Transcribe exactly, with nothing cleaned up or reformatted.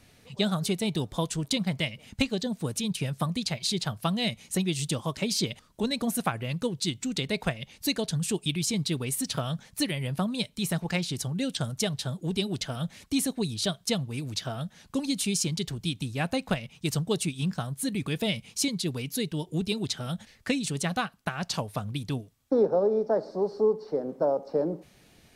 央行却再度抛出震撼弹，配合政府健全房地产市场方案，三月十九号开始，国内公司法人购置住宅贷款最高成数一律限制为四成，自然人方面，第三户开始从六成降成五点五成，第四户以上降为五成。工业区闲置土地抵押贷款也从过去银行自律规范限制为最多五点五成，可以说加大打炒房力度。一合一在实施前的前